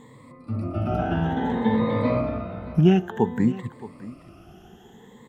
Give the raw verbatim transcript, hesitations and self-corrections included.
Μια εκπομπή